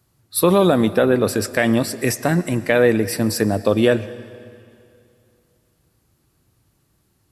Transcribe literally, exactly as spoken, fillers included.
Solo la mitad de los escaños están en cada elección senatorial.